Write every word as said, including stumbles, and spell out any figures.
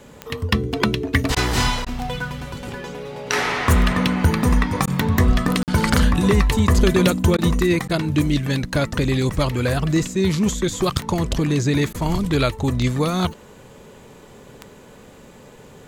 Les titres de l'actualité CAN deux mille vingt-quatre et les Léopards de la R D C jouent ce soir contre les éléphants de la Côte d'Ivoire.